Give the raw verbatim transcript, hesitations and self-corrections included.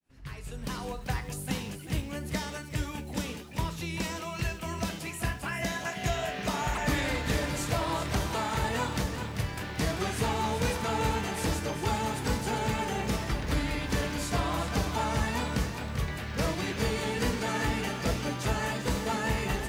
Eisenhower vaccine, England's got a new queen, Marciano Liberace, Santana goodbye. We didn't start the fire, it was always burning since the world's been turning. We didn't start the fire, no we didn't light it, but we tried to fight it.